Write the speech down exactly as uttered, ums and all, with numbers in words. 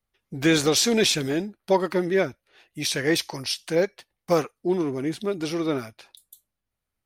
Des del seu naixement, poc ha canviat i segueix constret per un urbanisme desordenat.